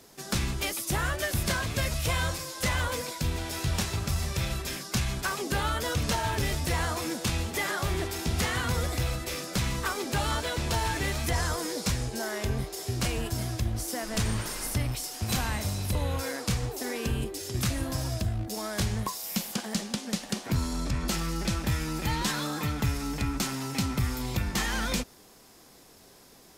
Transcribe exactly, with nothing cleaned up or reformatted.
It's time to start the countdown. I'm gonna burn it down, down, down. I'm gonna burn it down. Nine, eight, seven, six, five, four, three, two, one.